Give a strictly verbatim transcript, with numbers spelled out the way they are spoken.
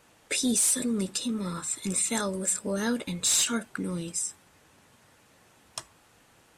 The piece suddenly came off and fell with a loud and sharp noise.